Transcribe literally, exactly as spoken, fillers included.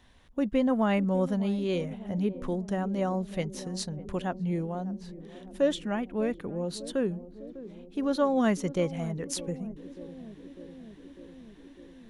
We'd been away more than a year, and he'd pulled down the old fences and put up new ones. First-rate work it was too. He was always a dead hand at splitting.